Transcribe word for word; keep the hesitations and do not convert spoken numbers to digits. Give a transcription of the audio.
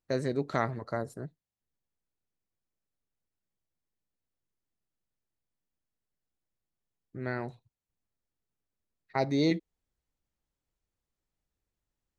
Quer dizer, do carro, no caso, né? Não. Radiator.